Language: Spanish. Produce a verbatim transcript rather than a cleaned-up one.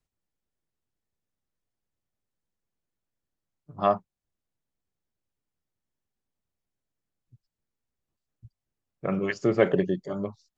Ajá, te anduviste sacrificando.